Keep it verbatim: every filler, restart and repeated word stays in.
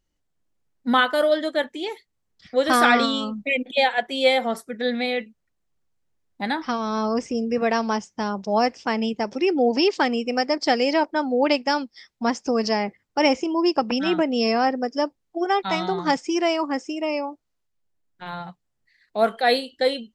माँ का रोल जो करती है, वो जो साड़ी हाँ पहन के आती है हॉस्पिटल में, है ना। हाँ, वो सीन भी बड़ा मस्त था, बहुत फनी था, पूरी मूवी फनी थी, मतलब चले जाओ अपना मूड एकदम मस्त हो जाए। और ऐसी मूवी कभी नहीं हाँ बनी है यार, मतलब पूरा टाइम तुम हाँ हंसी रहे हो हंसी रहे हो। हाँ। और कई कई